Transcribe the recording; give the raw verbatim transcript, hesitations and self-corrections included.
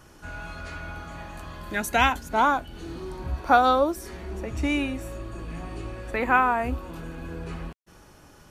Now stop, stop. Pose. Say cheese. Say hi.